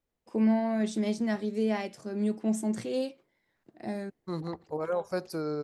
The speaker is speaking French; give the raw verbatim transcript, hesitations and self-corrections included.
Comment, euh, j'imagine, arriver à être mieux concentré. Euh, Mhm. Ouais, en fait, euh,